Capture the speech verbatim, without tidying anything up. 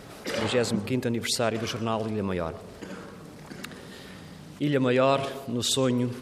vigésimo quinto aniversário do jornal Ilha Maior. Ilha Maior, no sonho